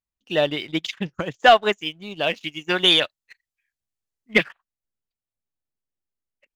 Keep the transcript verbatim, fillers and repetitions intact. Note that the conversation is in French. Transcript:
Là, les les ça en vrai c'est nul, hein, je suis désolé, hein.